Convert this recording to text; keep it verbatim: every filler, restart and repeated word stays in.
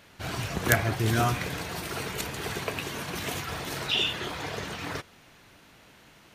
تحت هناك